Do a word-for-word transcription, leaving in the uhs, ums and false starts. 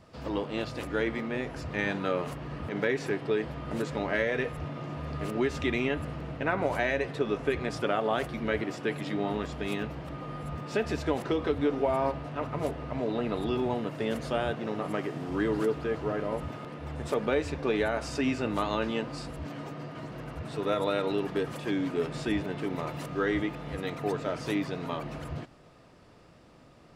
a little instant gravy mix, and uh, and basically I'm just gonna add it and whisk it in, and I'm gonna add it to the thickness that I like. You can make it as thick as you want, as thin. Since it's gonna cook a good while, I'm, I'm, gonna, I'm gonna lean a little on the thin side, you know, not make it real, real thick right off. And so basically I season my onions, so that'll add a little bit to the seasoning to my gravy. And then of course I season my